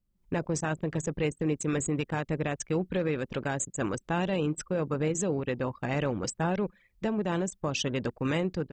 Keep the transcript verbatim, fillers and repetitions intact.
Nakon sastanka sa predstavnicima sindikata gradske uprave i vatrogasaca Mostara, Incko je obavezao ured O H R-a u Mostaru da mu danas pošalje dokument od